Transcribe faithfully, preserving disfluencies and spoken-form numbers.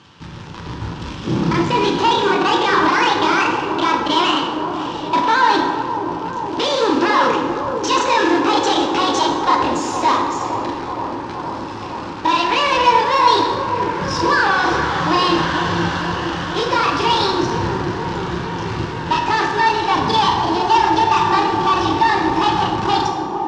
I'm simply taking what they got, what I got. God damn it. If only being broke, just living from paycheck to paycheck fucking sucks. But it really, really, really swallows when you got dreams that cost money to get, and you never get that money because you're going from paycheck to paycheck.